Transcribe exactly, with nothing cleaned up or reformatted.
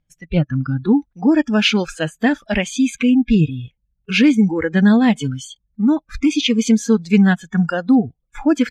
В девяносто пятом году город вошел в состав Российской империи. Жизнь города наладилась, но в тысяча восемьсот двенадцатом году в ходе